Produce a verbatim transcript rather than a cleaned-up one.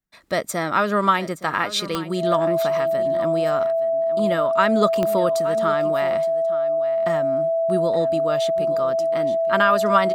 But um, I was reminded that actually we long for heaven, and we are, you know, I'm looking forward to the time where um, we will all be worshipping God. And, and I was reminded